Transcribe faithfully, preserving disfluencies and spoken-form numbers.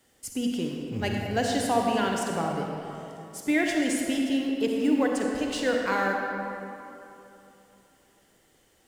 speaking, like, let's just all be honest about it. Spiritually speaking, if you were to picture our